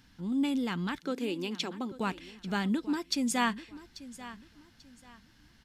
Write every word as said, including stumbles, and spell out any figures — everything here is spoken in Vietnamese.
Nên làm mát cơ thể nhanh chóng bằng quạt và nước mát trên da.